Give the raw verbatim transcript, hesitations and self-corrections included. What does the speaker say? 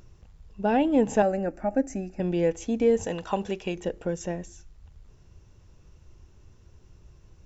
Buying and selling a property can be a tedious and complicated process.